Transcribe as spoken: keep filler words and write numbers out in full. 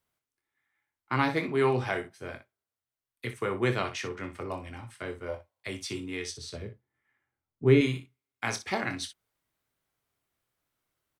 And I think we all hope that if we're with our children for long enough, over eighteen years or so, we, as parents,